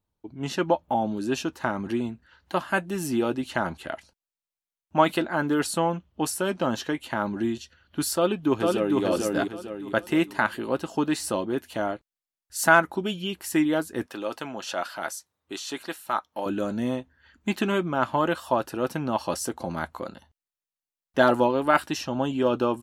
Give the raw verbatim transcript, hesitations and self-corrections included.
میشه با آموزش و تمرین تا حد زیادی کم کرد. مایکل اندرسون استاد دانشگاه کمبریج تو سال دو هزار و یازده و طی تحقیقات خودش ثابت کرد سرکوب یک سری از اطلاعات مشخص به شکل فعالانه میتونه به مهار خاطرات ناخواسته کمک کنه. در واقع وقتی شما یادآوری